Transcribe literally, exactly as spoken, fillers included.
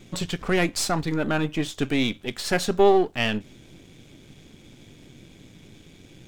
wanted to create something that manages to be accessible and